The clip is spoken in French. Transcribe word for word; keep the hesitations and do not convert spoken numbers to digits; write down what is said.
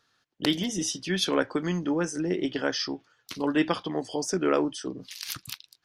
L'église est située sur la commune d'Oiselay-et-Grachot, dans le département français de la Haute-Saône.